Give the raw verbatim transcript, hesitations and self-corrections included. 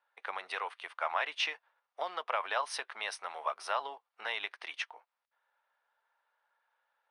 командировки в Камаричи он направлялся к местному вокзалу на электричку.